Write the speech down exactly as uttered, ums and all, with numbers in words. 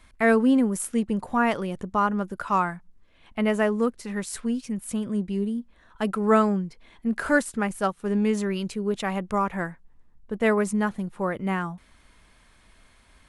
Arowena was sleeping quietly at the bottom of the car, and as I looked at her sweet and saintly beauty, I groaned and cursed myself for the misery into which I had brought her. But there was nothing for it now.